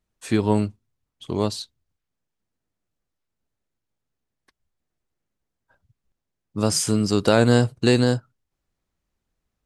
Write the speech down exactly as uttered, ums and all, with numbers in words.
Führung, sowas. Was sind so deine Pläne?